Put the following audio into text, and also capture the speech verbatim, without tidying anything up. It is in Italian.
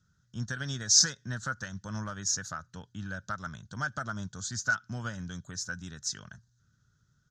intervenire se nel frattempo non lo avesse fatto il Parlamento. Ma il Parlamento si sta muovendo in questa direzione.